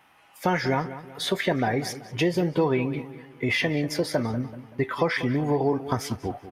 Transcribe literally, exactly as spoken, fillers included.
Fin juin, Sophia Myles, Jason Dohring et Shannyn Sossamon décrochent les nouveaux rôles principaux.